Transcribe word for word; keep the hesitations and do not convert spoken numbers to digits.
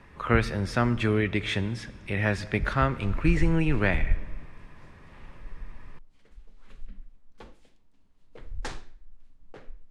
Of course, in some jurisdictions, it has become increasingly rare.